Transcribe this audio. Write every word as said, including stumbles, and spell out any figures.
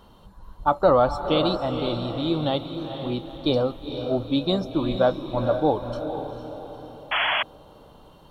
Afterwards, Terry and Daly reunite with Kel, who begins to revive on the boat.